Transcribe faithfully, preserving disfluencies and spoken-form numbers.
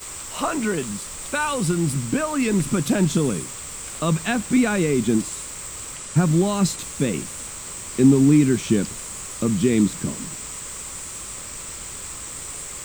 hundreds, thousands, billions potentially of F B I agents have lost faith in the leadership of James Comey.